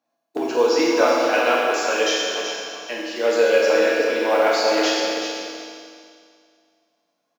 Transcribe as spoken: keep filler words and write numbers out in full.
او توضیح داد که الان گسترش می‌یابد، امتیاز رضایت بیمار افزایش یافته.